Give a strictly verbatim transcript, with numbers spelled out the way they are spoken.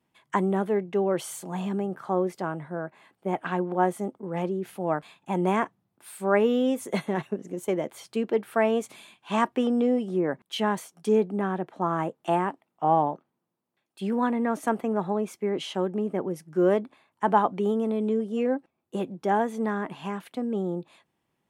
Another door slamming closed on her that I wasn't ready for. And that phrase, I was going to say that stupid phrase, Happy New Year, just did not apply at all. Do you want to know something the Holy Spirit showed me that was good about being in a new year? It does not have to mean